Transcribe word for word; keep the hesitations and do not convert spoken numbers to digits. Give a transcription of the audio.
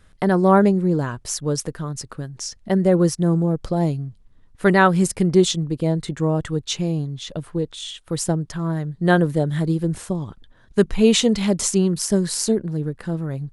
An alarming relapse was the consequence, and there was no more playing, for now his condition began to draw to a change of which, for some time, none of them had even thought. The patient had seemed so certainly recovering,